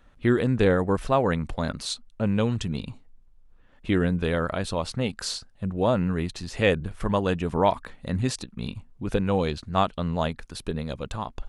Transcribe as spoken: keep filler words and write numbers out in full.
Here and there were flowering plants, unknown to me. Here and there I saw snakes, and one raised his head from a ledge of rock and hissed at me with a noise not unlike the spinning of a top.